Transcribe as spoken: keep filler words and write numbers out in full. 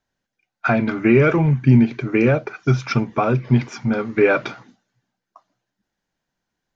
Eine Währung, die nicht währt, ist schon bald nichts mehr wert.